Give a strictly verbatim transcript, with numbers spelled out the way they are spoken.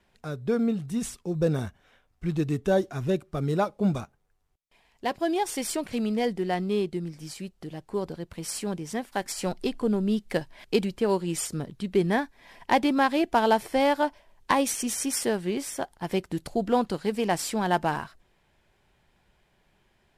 à deux mille dix au Bénin. Plus de détails avec Pamela Kumba. La première session criminelle de l'année deux mille dix-huit de la Cour de répression des infractions économiques et du terrorisme du Bénin a démarré par l'affaire I C C Service avec de troublantes révélations à la barre.